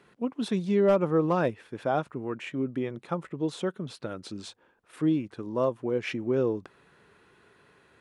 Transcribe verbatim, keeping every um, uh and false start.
What was a year out of her life, if afterward she would be in comfortable circumstances, free to love where she willed?